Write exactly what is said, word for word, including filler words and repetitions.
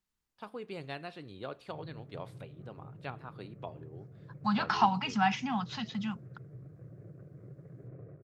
它会变干，但是你要挑那种比较肥的嘛，这样它可以保留。我觉得烤我更喜欢吃那种脆脆就。